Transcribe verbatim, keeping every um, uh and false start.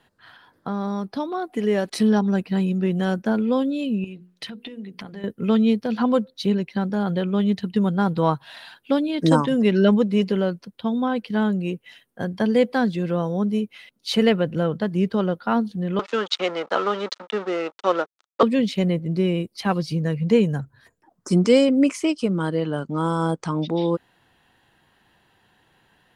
어 토마틸이야 질람라기나 임베나다 로니 탑둥기 다데 로니 다 한번 질이긴다 안데 로니 탑둥만 나도 로니 No. 탑둥기 람부디돌 통마 기랑기 다 렙다 주로 온디 첼레버들 다 디톨 칸스니 로존 체네 다 로니 탑둥비 톨 로존 체네 딘데 차버지나 근데이나 진데 믹스에게 말해라 nga 당보